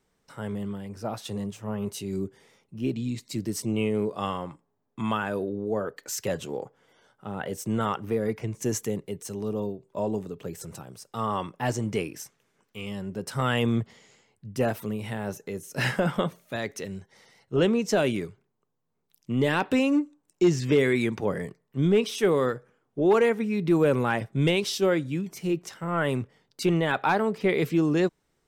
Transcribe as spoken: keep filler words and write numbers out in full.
time and my exhaustion in trying to get used to this new um, my work schedule. Uh, it's not very consistent. It's a little all over the place sometimes, um, as in days. And the time definitely has its effect. And let me tell you, napping is very important. Make sure whatever you do in life, make sure you take time to nap. I don't care if you live